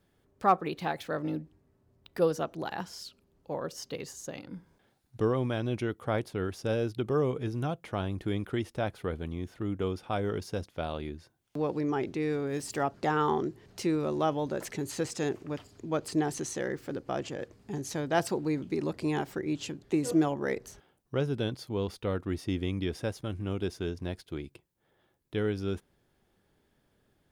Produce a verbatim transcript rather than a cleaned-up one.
property tax revenue goes up less or stays the same. Borough Manager Kreitzer says the borough is not trying to increase tax revenue through those higher assessed values. What we might do is drop down to a level that's consistent with what's necessary for the budget. And so that's what we would be looking at for each of these mill rates. Residents will start receiving the assessment notices next week. There is a